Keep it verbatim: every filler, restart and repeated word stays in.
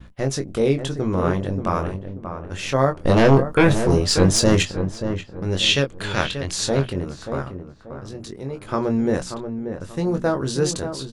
Hence it gave to the mind and body a sharp and unearthly sensation when the ship cut and sank into the cloud, as into any common mist, a thing without resistance,